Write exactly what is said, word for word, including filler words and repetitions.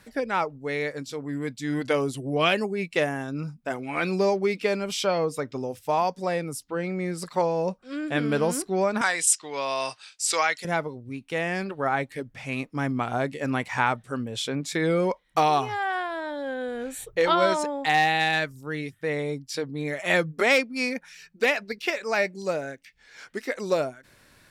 I could not wait until we would do those one weekend, that one little weekend of shows, like the little fall play and the spring musical mm-hmm. and middle school and high school. So I could have a weekend where I could paint my mug and like have permission to. Oh, yes. It oh. was everything to me. And baby, that the kid, like, look, because look.